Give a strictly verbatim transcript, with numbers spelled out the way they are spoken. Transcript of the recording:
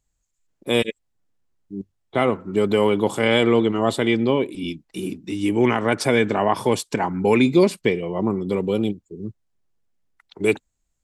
Eh, claro, yo tengo que coger lo que me va saliendo y, y- y llevo una racha de trabajos trambólicos, pero vamos, no te lo puedo ni imaginar.